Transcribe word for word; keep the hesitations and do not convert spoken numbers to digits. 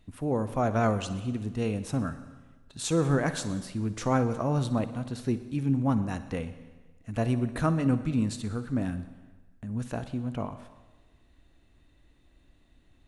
four or five hours in the heat of the day in summer. To serve her excellence, he would try with all his might not to sleep even one that day, and that he would come in obedience to her command, and with that he went off.